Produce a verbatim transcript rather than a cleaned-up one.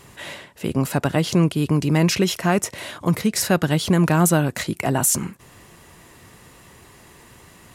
wegen Verbrechen gegen die Menschlichkeit und Kriegsverbrechen im Gaza-Krieg erlassen.